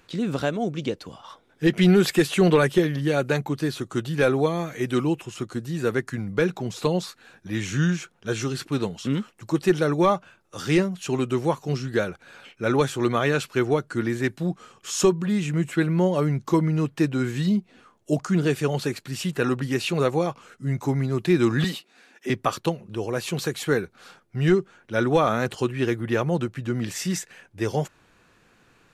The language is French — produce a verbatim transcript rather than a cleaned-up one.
qu'il est vraiment obligatoire. Épineuse question dans laquelle il y a d'un côté ce que dit la loi et de l'autre ce que disent avec une belle constance les juges, la jurisprudence. Mmh. Du côté de la loi, rien sur le devoir conjugal. La loi sur le mariage prévoit que les époux s'obligent mutuellement à une communauté de vie, aucune référence explicite à l'obligation d'avoir une communauté de lit et partant de relations sexuelles. Mieux, la loi a introduit régulièrement depuis deux mille six des renforts